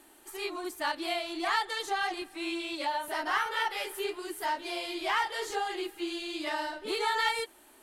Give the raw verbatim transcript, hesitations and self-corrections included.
Si vous saviez, il y a de jolies filles. Saint-Barnabé, si vous saviez, il y a de jolies filles. Il y en a une